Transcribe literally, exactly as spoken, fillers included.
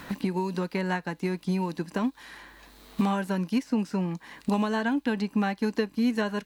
किगो दोकेला कातियो कि ओ तुपतंग मारजन की सुंग सुंग गोमला रंग टडिक मा क्यों तब की ज़्यादा